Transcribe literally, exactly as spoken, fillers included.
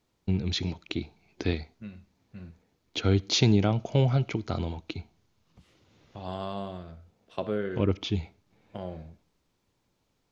음식 먹기 대 음, 음. 절친이랑 콩 한쪽 나눠 먹기. 아, 밥을, 어렵지? 어,